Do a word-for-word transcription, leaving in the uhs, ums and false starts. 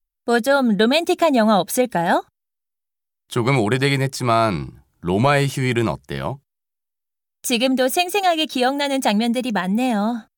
뭐 좀 로맨틱한 영화 없을까요? 조금 오래되긴 했지만 로마의 휴일은 어때요? 지금도 생생하게 기억나는 장면들이 많네요.